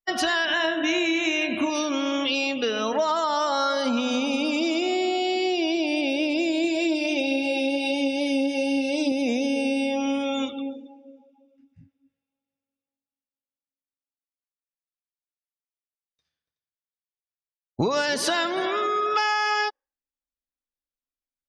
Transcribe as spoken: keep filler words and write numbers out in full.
أبيكم إبراهيم وسمى